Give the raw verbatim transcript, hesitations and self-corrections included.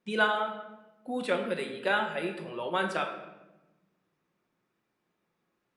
啲啦，姑丈佢哋而家喺銅鑼灣站。